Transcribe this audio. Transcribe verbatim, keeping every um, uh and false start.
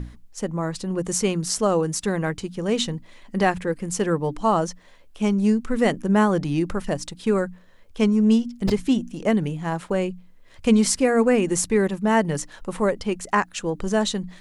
said Marston with the same slow and stern articulation, and after a considerable pause, "can you prevent the malady you profess to cure? Can you meet and defeat the enemy halfway? Can you scare away the spirit of madness before it takes actual possession,